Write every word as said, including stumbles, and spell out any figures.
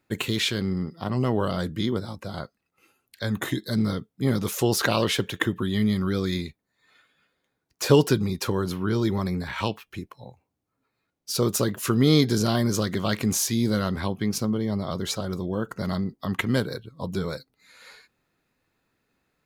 vacation. I don't know where I'd be without that. And, and the, you know, the full scholarship to Cooper Union really tilted me towards really wanting to help people. So it's like, for me, design is like, if I can see that I'm helping somebody on the other side of the work, then I'm, I'm committed. I'll do it.